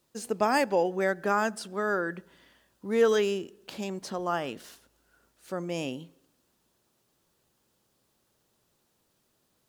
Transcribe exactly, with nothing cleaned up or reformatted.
is the Bible where God's word really came to life for me.